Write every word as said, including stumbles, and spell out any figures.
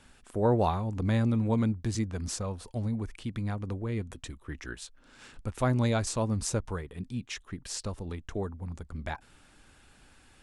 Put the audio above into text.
For a while, the man and woman busied themselves only with keeping out of the way of the two creatures, but finally I saw them separate and each creep stealthily toward one of the combatants.